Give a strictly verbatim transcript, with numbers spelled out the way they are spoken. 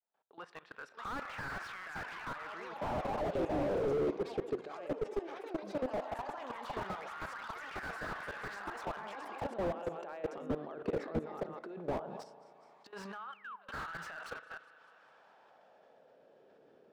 listening to this podcast that I agree with you. Restrictive diet. As I mentioned in the last podcast, this one, just because a lot of diets on the market are not good ones, does not mean the concepts of